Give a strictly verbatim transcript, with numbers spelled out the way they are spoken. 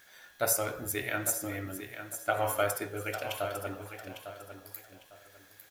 Das sollten Sie ernst nehmen. Darauf weist die Berichterstatterin hin.